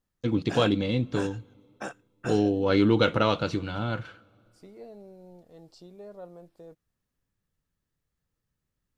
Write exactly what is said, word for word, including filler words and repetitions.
¿Algún tipo de alimento? ¿O hay un lugar para vacacionar? Sí, en, en Chile realmente